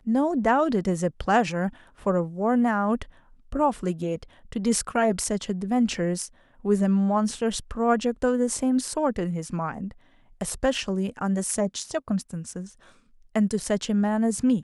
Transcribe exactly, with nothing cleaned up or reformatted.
No doubt it is a pleasure for a worn-out profligate to describe such adventures with a monstrous project of the same sort in his mind, especially under such circumstances, and to such a man as me.